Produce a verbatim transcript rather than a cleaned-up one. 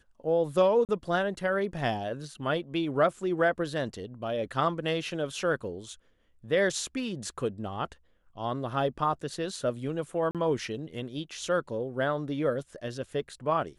Although the planetary paths might be roughly represented by a combination of circles, their speeds could not, on the hypothesis of uniform motion in each circle round the Earth as a fixed body.